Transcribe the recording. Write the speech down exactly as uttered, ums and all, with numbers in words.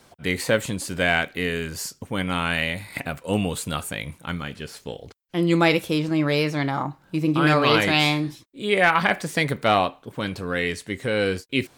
The exceptions to that is when I have almost nothing, I might just fold. And you might occasionally raise or no? You think you know raise range? Yeah, I have to think about when to raise, because if